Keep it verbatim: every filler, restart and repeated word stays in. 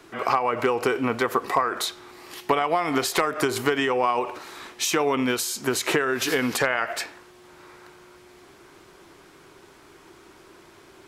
how I built it in the different parts. But I wanted to start this video out showing this, this carriage intact.